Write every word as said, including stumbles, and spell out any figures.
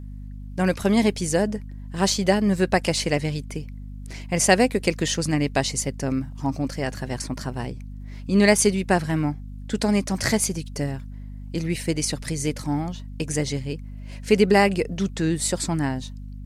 Dans le premier épisode, Rachida ne veut pas cacher la vérité. Elle savait que quelque chose n'allait pas chez cet homme, rencontré à travers son travail. Il ne la séduit pas vraiment, tout en étant très séducteur. Il lui fait des surprises étranges, exagérées, fait des blagues douteuses sur son âge.